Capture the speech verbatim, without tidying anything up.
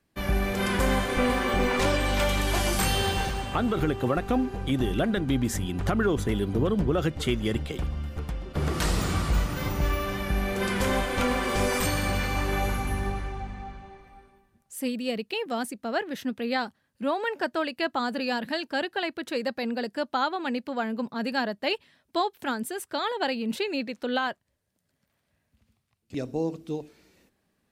அன்பர்களுக்கு வணக்கம். இது லண்டன் பிபிசியின் தமிழோசையிலிருந்து வரும் உலகச் செய்தி அறிக்கை. செய்தி அறிக்கை வாசிப்பவர் விஷ்ணுபிரியா. ரோமன் கத்தோலிக்க பாதிரியார்கள் கருக்கலைப்பு செய்த பெண்களுக்கு பாவ மன்னிப்பு வழங்கும் அதிகாரத்தை போப் பிரான்சிஸ் காலவரையின்றி நீட்டித்துள்ளார்.